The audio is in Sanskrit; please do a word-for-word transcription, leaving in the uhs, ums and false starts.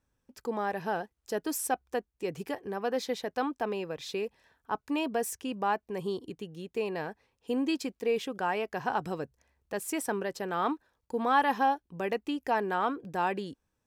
कुमारः चतुःसप्तत्यधिक नवदशशतं तमे वर्षे अपने बस् की बात नहीं इति गीतेन हिन्दीचित्रेषु गायकः अभवत्, तस्य संरचनां कुमारः बडती का नाम दाडी ।